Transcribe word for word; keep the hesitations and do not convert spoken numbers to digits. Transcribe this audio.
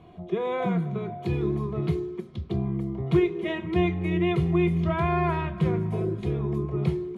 Just the two of us. We can make it if we try. Just the two of us.